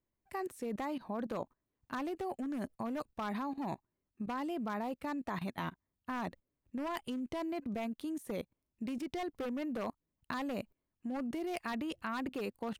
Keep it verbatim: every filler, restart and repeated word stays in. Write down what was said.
ᱠᱟᱱ ᱥᱮᱫᱟᱭ ᱦᱚᱲ ᱫᱚ ᱟᱞᱮ ᱫᱚ ᱩᱱᱟᱹᱜ ᱚᱞᱚᱜ ᱯᱟᱲᱦᱟᱣ ᱦᱚᱸ ᱵᱟᱞᱮ ᱵᱟᱲᱟᱭ ᱠᱟᱱ ᱛᱟᱦᱮᱸᱫᱼᱟ ᱟᱨ ᱱᱚᱣᱟ ᱤᱱᱴᱟᱨᱱᱮᱴ ᱵᱮᱝᱠᱤᱝ ᱥᱮ ᱰᱤᱡᱤᱴᱟᱞ ᱯᱮᱢᱮᱱᱴ ᱫᱚ ᱟᱞᱮ ᱢᱚᱫᱽᱫᱷᱮᱨᱮ ᱟᱹᱰᱤ ᱟᱸᱴ ᱜᱮ ᱠᱚᱥᱴᱚ